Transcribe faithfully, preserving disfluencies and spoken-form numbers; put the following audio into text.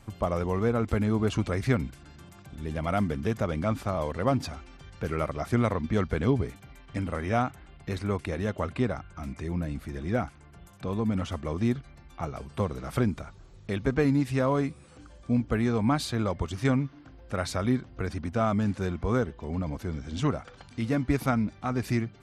para devolver al P N V su traición. Le llamarán vendetta, venganza o revancha, pero la relación la rompió el P N V. En realidad es lo que haría cualquiera ante una infidelidad, todo menos aplaudir al autor de la afrenta. El P P inicia hoy un periodo más en la oposición tras salir precipitadamente del poder con una moción de censura, y ya empiezan a decir